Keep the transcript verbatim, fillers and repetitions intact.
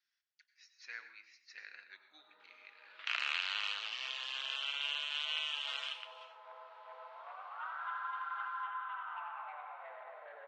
Tettawi tettarra deg ugnir.